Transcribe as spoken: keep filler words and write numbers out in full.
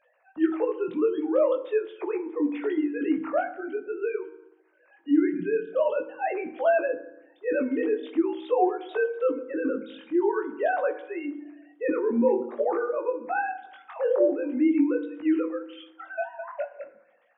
Your closest living relatives swing from trees and eat crackers at the zoo. You exist on a tiny planet in a minuscule solar system in an obscure galaxy in a remote corner of a vast, cold, and meaningless universe.